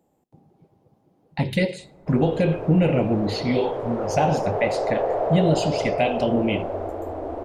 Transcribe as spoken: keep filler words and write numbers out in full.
Aquests provoquen una revolució en les arts de pesca i en la societat del moment.